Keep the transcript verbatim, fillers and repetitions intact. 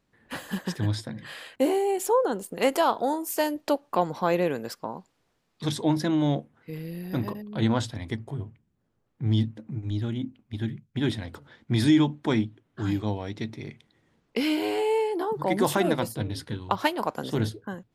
してましたね。えー、そうなんですね。え、じゃあ温泉とかも入れるんですか？そうです。温泉もへなんかありえ。ましたね。結構よ。み、緑、緑、緑じゃないか。水色っぽいおはい。湯が沸いてて、えー、なんか面僕結局入んなかったんで白いですね。あ、すけど、入んなかったんですね。そうです。はい。